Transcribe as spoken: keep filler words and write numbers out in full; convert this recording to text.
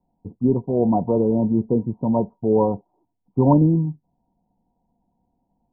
It's beautiful. My brother Andrew, thank you so much for joining